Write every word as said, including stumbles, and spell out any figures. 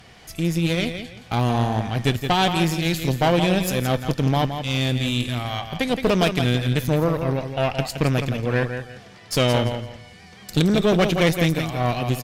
E Z A. Um, I did five E Z As for the Baba units, and I'll put them up in the. Uh, I think I'll put them like in a, in a different order, or, or I just put them like in an order. So let me know what you guys think uh, of these.